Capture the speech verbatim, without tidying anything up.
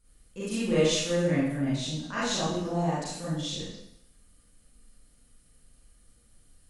If you wish further information, I shall be glad to furnish it.